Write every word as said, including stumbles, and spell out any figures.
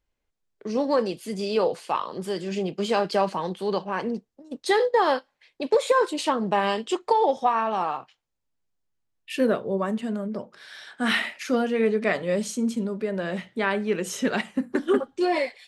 如果你自己有房子，就是你不需要交房租的话，你你真的你不需要去上班，就够花了。是的，我完全能懂。唉，说到这个就感觉心情都变得压抑了起来。对，